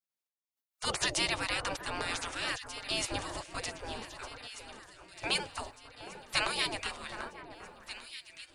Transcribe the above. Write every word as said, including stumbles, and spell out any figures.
Тут же дерево рядом со мной оживает, и из него выходит Нинка. Менту. Ты, ну я недовольна.